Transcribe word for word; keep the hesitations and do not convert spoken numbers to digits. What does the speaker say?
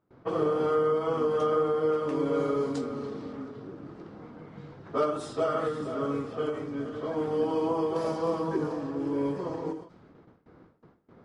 بر